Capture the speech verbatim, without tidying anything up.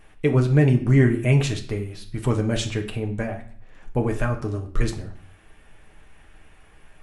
It was many weary, anxious days before the messenger came back, but without the little prisoner.